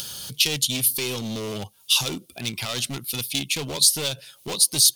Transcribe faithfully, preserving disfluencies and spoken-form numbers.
Do you feel more hope and encouragement for the future? What's the what's the